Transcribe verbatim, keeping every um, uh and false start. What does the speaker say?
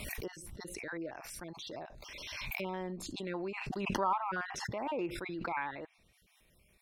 is this area of friendship. And, you know, we we brought on today for you guys